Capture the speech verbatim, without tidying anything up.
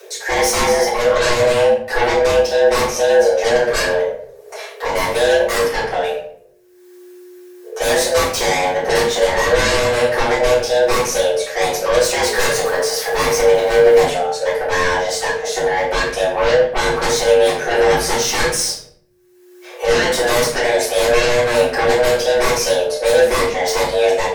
criticizes mRNA, COVID nineteen vaccines, and germ code. And that being, that's my point. There's a bacteria in the production of mRNA COVID nineteen vaccines creates monstrous consequences for vaccinated individuals. Microbiologist Doctor Sundari Bhakti warned while questioning the approval of such shots. In order to mass produce the mRNA COVID nineteen vaccines, manufacturers had to use